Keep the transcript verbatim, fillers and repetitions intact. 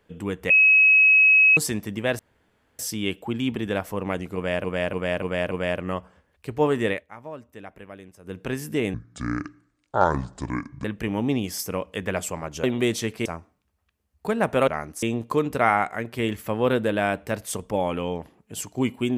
due terzi. Consente diversi equilibri della forma di governo, governo, governo, governo, che può vedere a volte la prevalenza del presidente, altre del primo ministro e della sua maggioranza, invece che quella però incontra anche il favore del terzo polo, su cui quindi